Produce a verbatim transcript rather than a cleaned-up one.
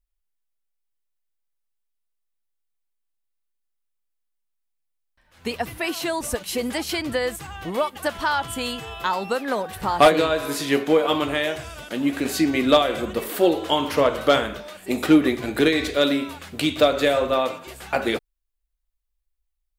The official Sukshinder Shinders Rock the Party album launch party. Hi guys, this is your boy Aman here, and you can see me live with the full Entourage band, including Angrez Ali, Geeta Jayaldar at the